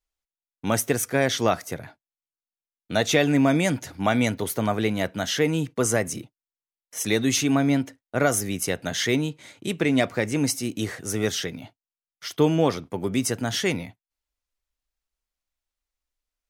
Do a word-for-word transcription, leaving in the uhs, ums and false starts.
Мастерская Шлахтера. Начальный момент, момент установления отношений, позади. Следующий момент – развитие отношений и при необходимости их завершения. Что может погубить отношения?